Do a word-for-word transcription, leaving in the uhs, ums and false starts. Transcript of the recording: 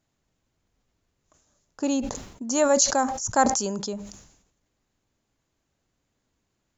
крид девочка с картинки